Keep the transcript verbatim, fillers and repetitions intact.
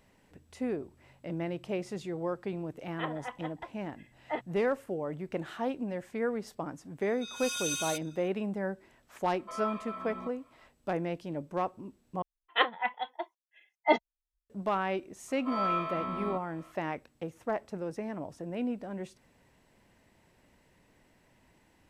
Two, in many cases you're working with animals in a pen. Therefore, you can heighten their fear response very quickly by invading their flight zone too quickly, by making abrupt by signaling that you are in fact a threat to those animals, and they need to understand